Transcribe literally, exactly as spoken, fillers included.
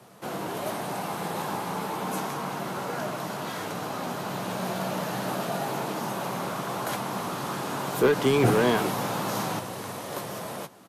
Thirteen grand.